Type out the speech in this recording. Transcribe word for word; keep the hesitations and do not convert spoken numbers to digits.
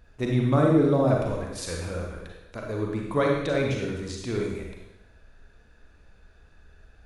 Then you may rely upon it, said Herbert, that there would be great danger of his doing it.